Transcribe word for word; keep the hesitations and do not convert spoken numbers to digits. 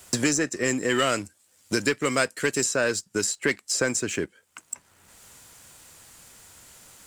His visit in Iran, the diplomat criticized the strict censorship.